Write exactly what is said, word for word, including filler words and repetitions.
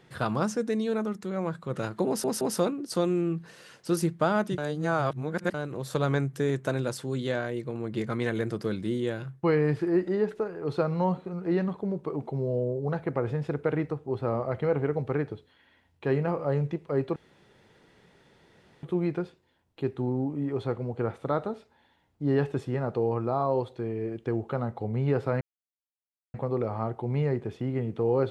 Jamás he tenido una tortuga mascota. ¿Cómo son? ¿Cómo son? ¿Son, son simpáticas, ya, como que están, o solamente están en la suya y como que caminan lento todo el día? Pues e- ella está, o sea, no, es- ella no es como, pe- como unas que parecen ser perritos, o sea, ¿a qué me refiero con perritos? Que hay una, hay un tipo, hay tortuguitas que tú, y, o sea, como que las tratas y ellas te siguen a todos lados, te, te buscan la comida, saben cuándo le vas a dar comida y te siguen y todo eso.